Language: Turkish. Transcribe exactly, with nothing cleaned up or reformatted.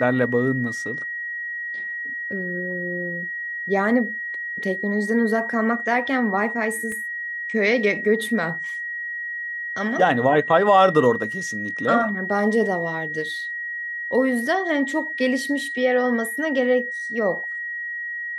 Teknolojilerle bağın nasıl? Ee, yani teknolojiden uzak kalmak derken Wi-Fi'siz köye gö- göçmem. Ama Yani Wi-Fi vardır orada kesinlikle. aynen bence de vardır. O yüzden hani çok gelişmiş bir yer olmasına gerek yok.